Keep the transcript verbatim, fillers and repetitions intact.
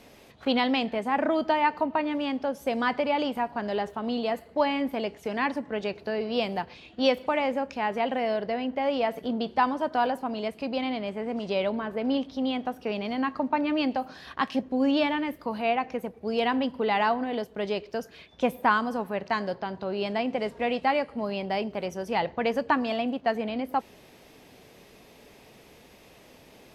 Finalmente, esa ruta de acompañamiento se materializa cuando las familias pueden seleccionar su proyecto de vivienda, y es por eso que hace alrededor de veinte días invitamos a todas las familias que vienen en ese semillero, más de mil quinientas que vienen en acompañamiento, a que pudieran escoger, a que se pudieran vincular a uno de los proyectos que estábamos ofertando, tanto vivienda de interés prioritario como vivienda de interés social. Por eso también la invitación en esta